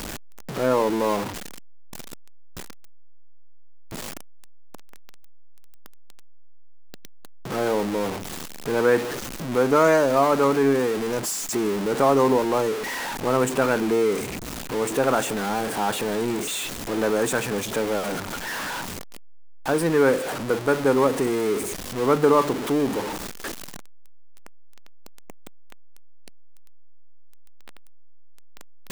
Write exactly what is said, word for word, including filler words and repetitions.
اي والله. اي والله. انا بقيت بقيت اقعد اقول لنفسي، بقيت اقعد اقول والله وانا بشتغل ليه؟ هو بشتغل عشان أع- عشان اعيش ولا بعيش عشان اشتغل؟ حاسس اني ب- بتبدل وقت ببدل وقت بطوبة.